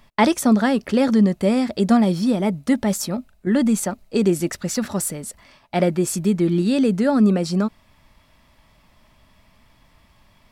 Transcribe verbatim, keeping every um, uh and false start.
Alexandra est clerc de notaire et dans la vie, elle a deux passions, le dessin et les expressions françaises. Elle a décidé de lier les deux en imaginant